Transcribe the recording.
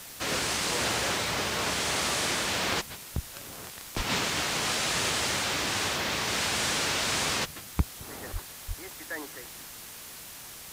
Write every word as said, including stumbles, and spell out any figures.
Есть питание.